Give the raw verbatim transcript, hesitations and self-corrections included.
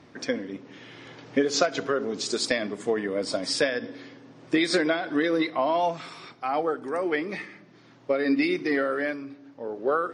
opportunity. It is such a privilege to stand before you, as I said. These are not really all our growing, but indeed they are in, or were